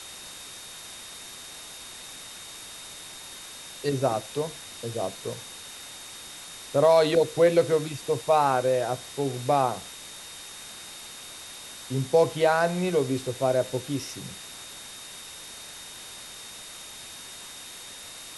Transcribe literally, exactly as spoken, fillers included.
Esatto, esatto. Però io quello che ho visto fare a Pogba in pochi anni l'ho visto fare a pochissimi.